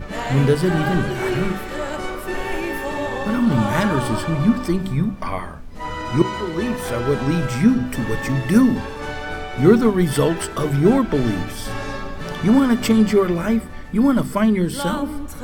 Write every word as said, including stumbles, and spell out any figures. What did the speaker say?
When does it even matter? What only matters is who you think you are. Your beliefs are what leads you to what you do. You're the results of your beliefs. You want to change your life? You want to find yourself?